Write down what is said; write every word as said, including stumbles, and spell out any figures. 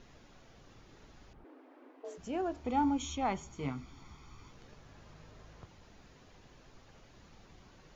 Сделать прямо счастье.